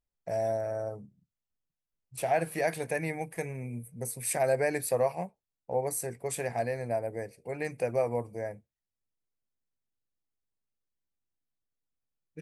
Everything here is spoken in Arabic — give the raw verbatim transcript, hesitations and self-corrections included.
آه مش عارف في أكلة تانية ممكن، بس مش على بالي بصراحة. هو بس الكشري حاليا اللي على بالي. قول لي انت بقى برضو يعني.